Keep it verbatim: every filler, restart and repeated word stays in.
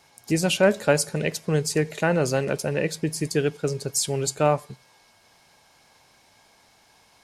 Dieser Schaltkreis kann exponentiell kleiner sein als eine explizite Repräsentation des Graphen.